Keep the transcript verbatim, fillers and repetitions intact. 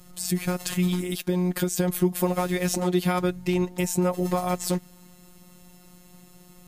Psychiatrie. Ich bin Christian Pflug von Radio Essen und ich habe den Essener Oberarzt und